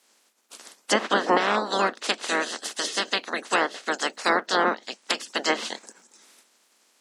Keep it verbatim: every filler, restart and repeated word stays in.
This was now Lord Kitcher's specific request for the Khartoum expedition.